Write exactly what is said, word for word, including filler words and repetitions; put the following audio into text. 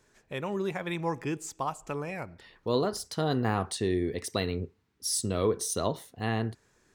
I don't really have any more good spots to land. Well, let's turn now to explaining snow itself. And